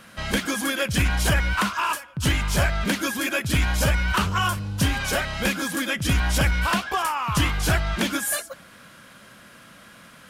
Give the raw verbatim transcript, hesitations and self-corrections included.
Niggas with a G-check, ah-ah, G-check. Niggas with a G-check, ah-ah, G-check. Niggas with a G-check, hoppa, G-check. Niggas.